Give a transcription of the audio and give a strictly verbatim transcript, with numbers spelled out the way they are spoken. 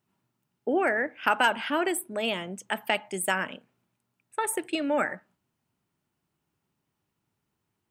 Or how about how does land affect design? Plus a few more.